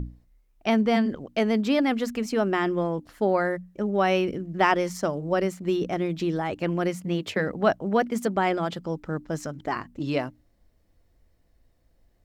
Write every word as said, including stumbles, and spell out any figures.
And then and then G N M just gives you a manual for why that is so. What is the energy like, and what is nature? What what is the biological purpose of that? Yeah.